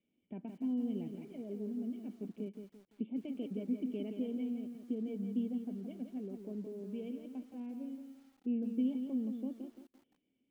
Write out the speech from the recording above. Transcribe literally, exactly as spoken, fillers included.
está pasado de la raya de alguna manera, porque fíjate que ya ni siquiera tiene, tiene vida familiar, o sea, lo- cuando viene a pasar los días con nosotros,